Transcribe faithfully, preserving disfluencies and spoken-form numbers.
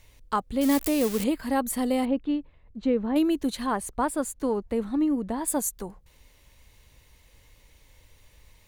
आपले नाते एवढे खराब झाले आहे की जेव्हाही मी तुझ्या आसपास असतो तेव्हा मी उदास असतो.